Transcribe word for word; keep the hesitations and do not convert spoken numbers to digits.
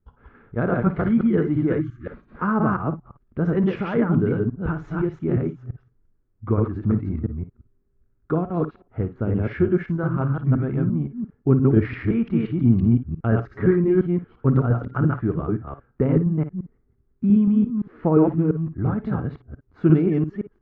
Ja, da verkriege er sich ja echt. Aber das Entscheidende passiert hier echt. Gott ist mit ihm. Gott hält seine schützende Hand über ihm und bestätigt ihn als König und als Anführer. Denn ihm folgen Leute. Zunächst